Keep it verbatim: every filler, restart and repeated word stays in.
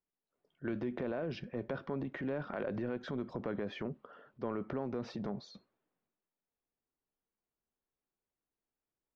Le décalage est perpendiculaire à la direction de propagation dans le plan d'incidence.